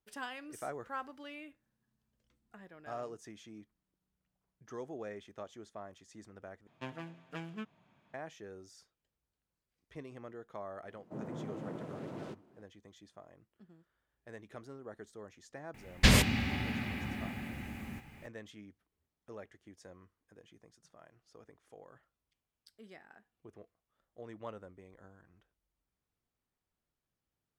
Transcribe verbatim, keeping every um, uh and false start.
times, if I were... probably. I don't know. Uh, let's see. She drove away. She thought she was fine. She sees him in the back of the ashes, pinning him under a car. I don't. I think she goes right to running him, and then she thinks she's fine. Mm-hmm. And then he comes into the record store and she stabs him, and she thinks it's fine. And then she electrocutes him, and then she thinks it's fine. So I think four. Yeah. With one, only one of them being earned.